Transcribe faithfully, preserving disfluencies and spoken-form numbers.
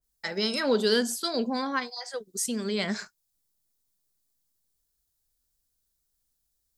改变，因为我觉得孙悟空的话应该是无性恋。